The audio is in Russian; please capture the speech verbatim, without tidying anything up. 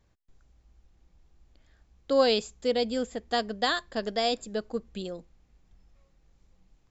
то есть ты родился тогда когда я тебя купил